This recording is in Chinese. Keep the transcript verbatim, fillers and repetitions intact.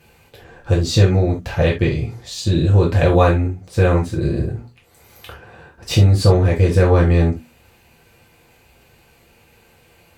很羡慕台北市或台湾这样子轻松，还可以在外面